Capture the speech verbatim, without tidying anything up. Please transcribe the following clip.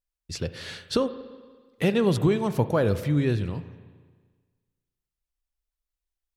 It's like, so, and it was going on for quite a few years, you know.